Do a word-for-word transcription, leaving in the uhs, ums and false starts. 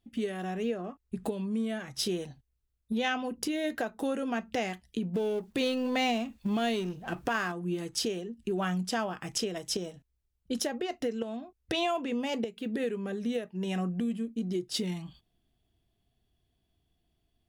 pyeraryo i kom mia acel. Yamo tye ka kodo matek i bor piny me mail apar wiye acel i wang cawa acel acel. I cabiti long piny obi medde ki bedo malyet nino ducu i dye ceng.